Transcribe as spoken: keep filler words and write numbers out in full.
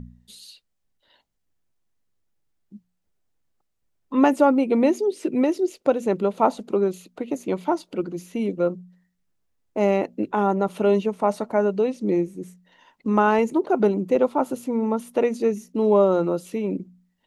Mas, ó, amiga, mesmo se, mesmo se, por exemplo, eu faço progressiva, porque assim, eu faço progressiva, é, a- na franja eu faço a cada dois meses, mas no cabelo inteiro eu faço assim umas três vezes no ano, assim.